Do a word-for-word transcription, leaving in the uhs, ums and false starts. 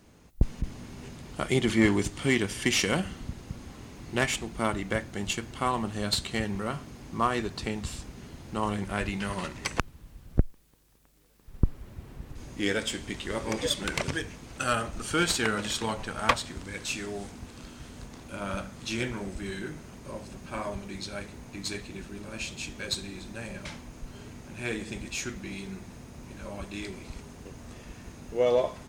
Uh, interview with Peter Fisher, National Party backbencher, Parliament House, Canberra, May the tenth, nineteen eighty-nine. Yeah, that should pick you up. I'll just move it a bit. Uh, the first area I'd just like to ask you about your uh, general view of the Parliament exec- executive relationship as it is now, and how you think it should be, in, you know, ideally. Well,